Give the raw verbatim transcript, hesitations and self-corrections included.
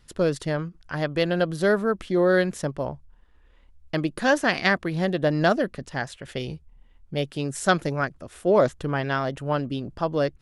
exposed him. I have been an observer, pure and simple. And because I apprehended another catastrophe, making something like the fourth, to my knowledge, one being public